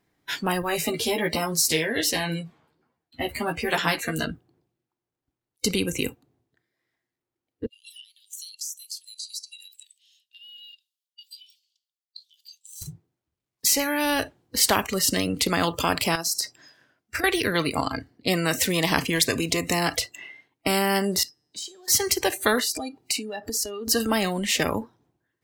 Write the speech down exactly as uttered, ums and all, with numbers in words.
My wife and kid are downstairs, and I've come up here to hide from them. To be with you. Yeah, I know. Thanks. Thanks for the excuse to get out there. Uh, okay. Sarah stopped listening to my old podcast pretty early on in the three and a half years that we did that. And she listened to the first, like, two episodes of my own show.